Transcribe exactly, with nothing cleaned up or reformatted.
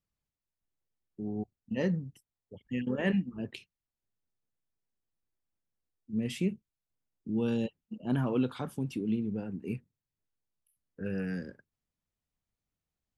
وبلاد وحيوان واكل. ماشي. وانا هقول لك حرف وانتي قولي لي بقى الايه. آه